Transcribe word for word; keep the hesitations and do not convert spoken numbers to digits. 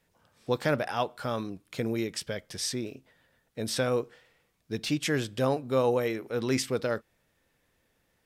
What kind of outcome can we expect to see? And so the teachers don't go away, at least with our